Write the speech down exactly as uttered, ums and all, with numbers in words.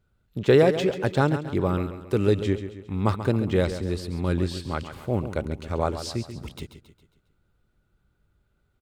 جیا چھِ اچانک یِوان تہٕ لٔج محکن جیا سٕندِس مٲلِس ماجہِ فون کرنٕکہِ حوالہٕ سۭتۍ بُتھِ۔